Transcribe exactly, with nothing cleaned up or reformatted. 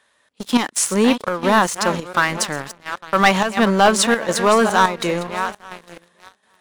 He can't sleep or rest till he finds her, for my husband loves her as well as I do.